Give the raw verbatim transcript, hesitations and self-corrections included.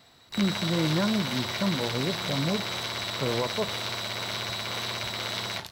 Imeslayen-a i d-yekcem Buḍyaf Tamurt ɣer Waṭṭus.